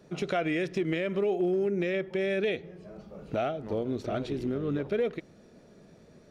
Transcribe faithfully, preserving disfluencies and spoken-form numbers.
Care este membru U N P R. Da? Domnul Stanciu este membru U N P R.